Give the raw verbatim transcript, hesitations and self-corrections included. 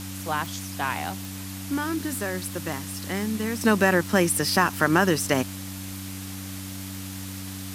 slash style. Mom deserves the best, and there's no better place to shop for Mother's Day.